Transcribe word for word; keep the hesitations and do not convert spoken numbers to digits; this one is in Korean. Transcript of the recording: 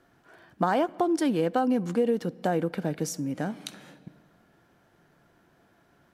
마약 범죄 예방에 무게를 뒀다 이렇게 밝혔습니다.